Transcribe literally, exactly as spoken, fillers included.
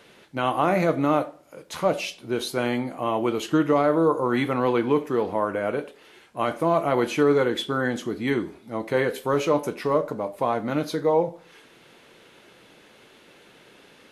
Now, I have not touched this thing uh, with a screwdriver or even really looked real hard at it. I thought I would share that experience with you. Okay, it's fresh off the truck about five minutes ago.